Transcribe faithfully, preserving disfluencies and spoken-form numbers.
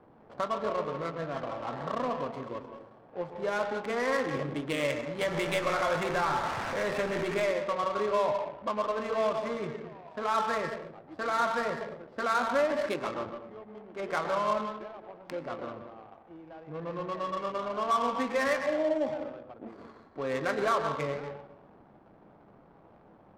Apa ke robot? No tenga nada. Rojo, chicos. Hostia, Piqué. Bien, Piqué. Bien, Piqué con la cabecita. Ese es mi Piqué. Toma, Rodrigo. Vamos, Rodrigo. Sí. Se la haces. Se la haces. Se la haces. Qué cabrón. Qué cabrón. Qué cabrón. No, no, no, no, no, no, no, no, no, no. Vamos, Piqué. Uh. Pues la ha liado porque...